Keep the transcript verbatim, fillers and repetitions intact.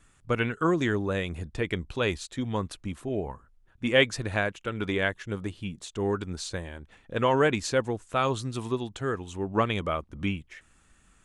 But an earlier laying had taken place two months before. The eggs had hatched under the action of the heat stored in the sand, and already several thousands of little turtles were running about the beach.